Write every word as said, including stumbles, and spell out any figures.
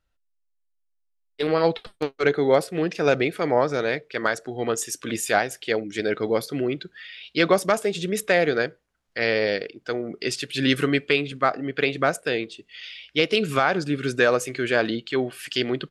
Tem uma autora que eu gosto muito, que ela é bem famosa, né? Que é mais por romances policiais, que é um gênero que eu gosto muito. E eu gosto bastante de mistério, né? É, então, esse tipo de livro me prende, ba- me prende bastante. E aí tem vários livros dela, assim, que eu já li, que eu fiquei muito